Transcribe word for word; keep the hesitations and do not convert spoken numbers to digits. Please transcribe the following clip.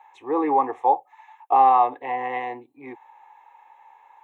It's really wonderful. Um, and you